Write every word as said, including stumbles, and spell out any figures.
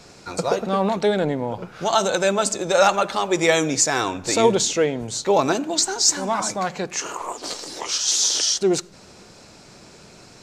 Sounds like. No, I'm not doing anymore. What other? There must. That can't be the only sound. That Soda you... streams. Go on then. What's that sound well, that's like? That's like a. There was.